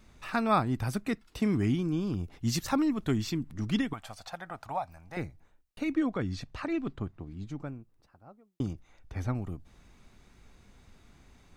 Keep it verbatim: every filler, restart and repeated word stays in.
한화 이 다섯 개 팀 외인이 이십삼 일부터 이십육 일에 걸쳐서 차례로 들어왔는데 케이비오가 이십팔 일부터 또 이 주간 자가 경기 대상으로